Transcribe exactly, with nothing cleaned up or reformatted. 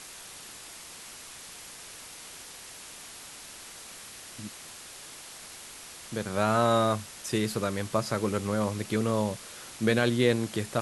¿Verdad? Sí, eso también pasa con los nuevos, de que uno ven a alguien que está